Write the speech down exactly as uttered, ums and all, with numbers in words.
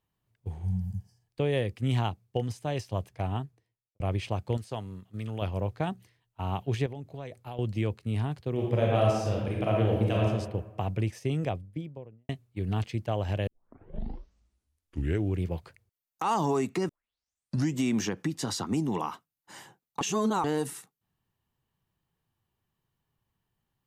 Uh. To je kniha Pomsta je sladká, ktorá vyšla koncom minulého roka a už je vonku aj audiokniha, ktorú pre vás pripravilo vydavateľstvo Publishing a výborne ju načítal herec. Tu je úryvok. Ahoj, Kev. Vidím, že pizza sa minula. A čo na Kev?